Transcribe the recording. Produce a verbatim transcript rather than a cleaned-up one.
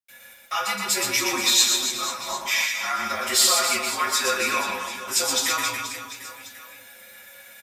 I didn't enjoy school that much, and I decided quite early on that I was going